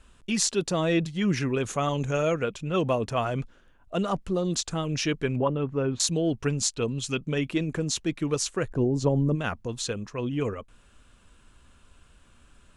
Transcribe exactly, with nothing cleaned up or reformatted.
Eastertide usually found her at Nobile time, an upland township in one of those small princedoms that make inconspicuous freckles on the map of Central Europe.